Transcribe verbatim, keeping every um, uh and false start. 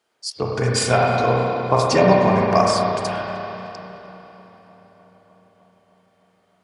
Sto pensando, partiamo con le password.